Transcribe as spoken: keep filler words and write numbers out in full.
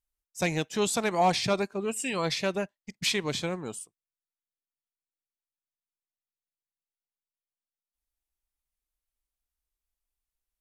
Sen yatıyorsan hep o aşağıda kalıyorsun ya, o aşağıda hiçbir şey başaramıyorsun.